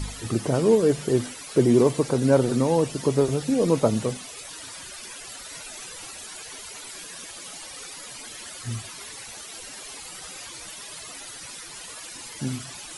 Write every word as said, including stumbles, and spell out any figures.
complicado? ¿Es, es peligroso caminar de noche, cosas así, o no tanto? Mm.